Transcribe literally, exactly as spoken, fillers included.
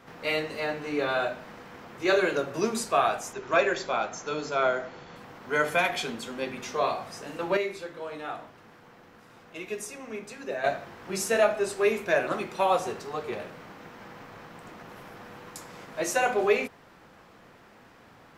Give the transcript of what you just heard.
And, and the, uh, the other, the blue spots, the brighter spots, those are rarefactions or maybe troughs. And the waves are going out. And you can see when we do that, we set up this wave pattern. Let me pause it to look at it. I set up a wave.